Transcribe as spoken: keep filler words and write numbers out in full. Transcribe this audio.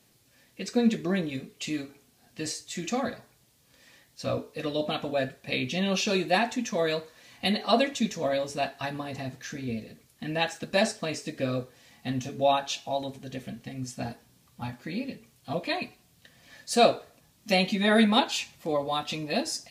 it's going to bring you to this tutorial. So it'll open up a web page and it'll show you that tutorial and other tutorials that I might have created. And that's the best place to go and to watch all of the different things that I've created. Okay, so thank you very much for watching this.